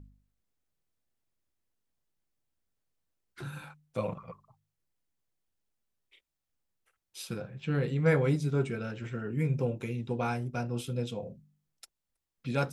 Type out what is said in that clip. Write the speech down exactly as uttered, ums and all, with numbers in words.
懂了。是的，就是因为我一直都觉得，就是运动给你多巴胺，一般都是那种